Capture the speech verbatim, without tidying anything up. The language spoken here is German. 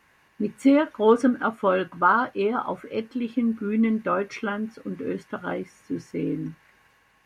Mit sehr großem Erfolg war er auf etlichen Bühnen Deutschlands und Österreichs zu sehen.